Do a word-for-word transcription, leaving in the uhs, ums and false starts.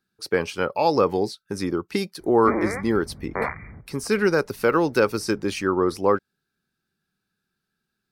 expansion at all levels has either peaked or is near its peak. Consider that the federal deficit this year rose largely